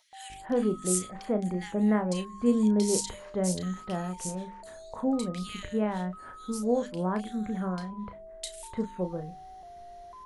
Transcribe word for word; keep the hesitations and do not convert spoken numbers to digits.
hurriedly ascended the narrow, dimly lit stone staircase, calling to Pierre, who was lagging behind, to follow.